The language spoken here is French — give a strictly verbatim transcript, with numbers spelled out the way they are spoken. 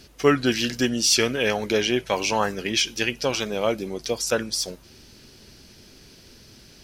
Paul Deville démissionne et est engagé par Jean Heinrich, directeur général des moteurs Salmson.